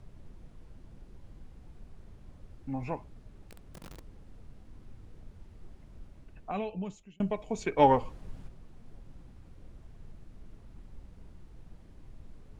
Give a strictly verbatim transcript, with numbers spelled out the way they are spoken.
Bonjour. Alors, moi, ce que j'aime pas trop, c'est horreur.